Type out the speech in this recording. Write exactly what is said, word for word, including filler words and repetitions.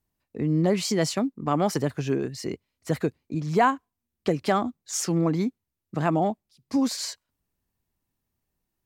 une hallucination, vraiment, c'est-à-dire que je, c'est, c'est-à-dire qu'il y a quelqu'un sous mon lit, vraiment, qui pousse